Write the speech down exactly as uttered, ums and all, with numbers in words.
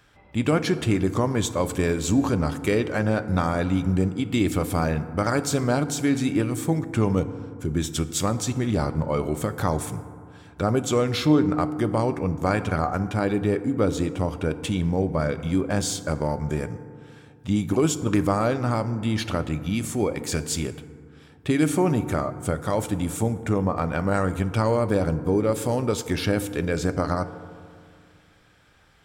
Die Deutsche Telekom ist auf der Suche nach Geld einer naheliegenden Idee verfallen. Bereits im März will sie ihre Funktürme für bis zu zwanzig Milliarden Euro verkaufen. Damit sollen Schulden abgebaut und weitere Anteile der Überseetochter T-Mobile U S erworben werden. Die größten Rivalen haben die Strategie vorexerziert. Telefonica verkaufte die Funktürme an American Tower, während Vodafone das Geschäft in der separaten